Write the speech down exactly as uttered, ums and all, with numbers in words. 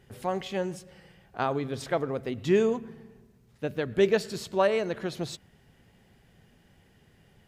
functions. Uh, we've discovered what they do, that their biggest display in the Christmas